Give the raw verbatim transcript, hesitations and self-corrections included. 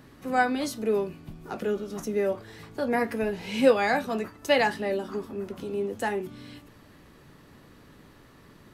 warm is. Ik bedoel, April doet wat hij wil. Dat merken we heel erg. Want ik, twee dagen geleden lag ik nog in mijn bikini in de tuin.